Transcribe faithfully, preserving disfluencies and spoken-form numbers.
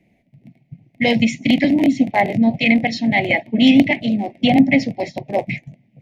Los distritos municipales no tienen personalidad jurídica y no tienen presupuesto propio.